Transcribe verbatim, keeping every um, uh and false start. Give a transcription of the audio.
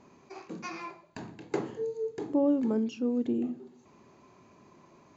бой в манчжурии